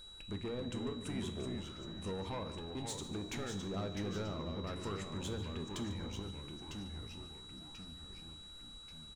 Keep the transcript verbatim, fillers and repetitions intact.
began to look feasible, though Hart instantly turned the idea down when I first presented it to him.